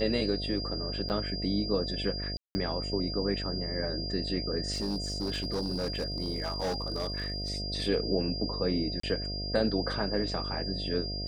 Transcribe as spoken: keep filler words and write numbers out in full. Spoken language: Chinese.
那个剧可能是当时第一个就是描述一个未成年人的这个心思是多么的缜密，然后可能就是我们不可以就是单独看他是小孩子就觉得